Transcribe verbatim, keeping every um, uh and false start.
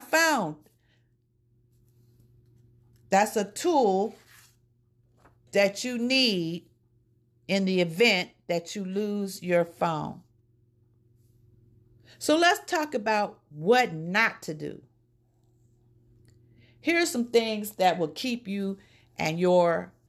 found. That's a tool that you need in the event that you lose your phone. So let's talk about what not to do. Here are some things that will keep you and your